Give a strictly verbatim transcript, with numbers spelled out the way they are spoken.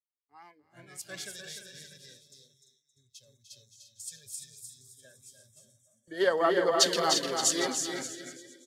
Um, and especially the future, which is facilities. Yeah, we're going to chicken and